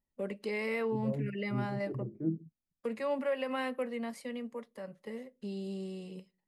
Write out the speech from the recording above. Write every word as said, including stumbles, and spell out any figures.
¿Por qué hubo un No, no problema sé de, por co- qué. por qué hubo un problema de coordinación importante? Y